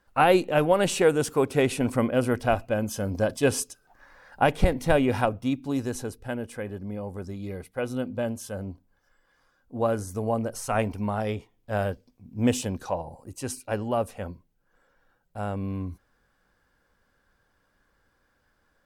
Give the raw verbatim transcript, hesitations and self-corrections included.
I, I want to share this quotation from Ezra Taft Benson that just, I can't tell you how deeply this has penetrated me over the years. President Benson was the one that signed my uh, mission call. It's just, I love him. Um,